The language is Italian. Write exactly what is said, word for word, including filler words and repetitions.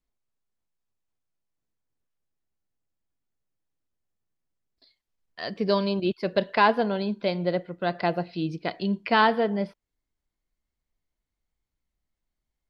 Eh, ti do un indizio, per casa non intendere proprio la casa fisica, in casa nel...